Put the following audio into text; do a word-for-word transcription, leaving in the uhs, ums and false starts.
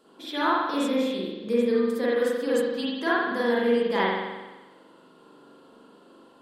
Això és així, des de l'observació estricta de la realitat.